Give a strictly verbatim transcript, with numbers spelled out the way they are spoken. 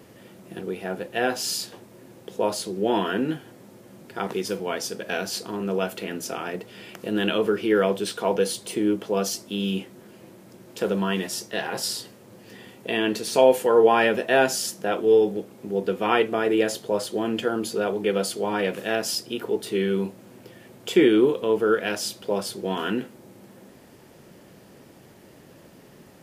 And we have S plus one copies of y sub s on the left-hand side. And then over here I'll just call this two plus e to the minus s. And to solve for y of s, that will will divide by the s plus one term, so that will give us y of s equal to two over s plus one.